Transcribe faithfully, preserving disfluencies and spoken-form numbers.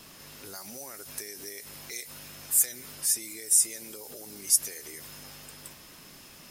La muerte de He Zhen sigue siendo un misterio.